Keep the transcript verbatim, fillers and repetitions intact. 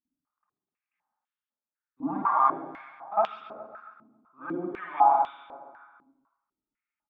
My wife, husband, live with your wife.